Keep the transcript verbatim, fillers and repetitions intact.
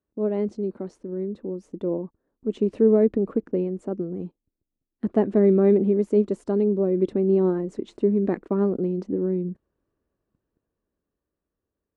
Lord Antony crossed the room towards the door, which he threw open quickly and suddenly. At that very moment he received a stunning blow between the eyes, which threw him back violently into the room.